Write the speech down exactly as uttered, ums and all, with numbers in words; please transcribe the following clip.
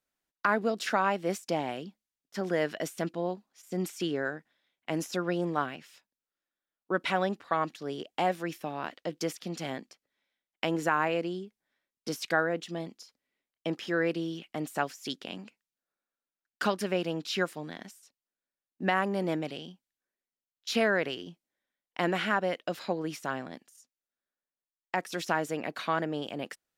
I will try this day to live a simple, sincere, and serene life, repelling promptly every thought of discontent, anxiety, discouragement, impurity, and self-seeking, cultivating cheerfulness, magnanimity, charity, and the habit of holy silence, exercising economy and ex-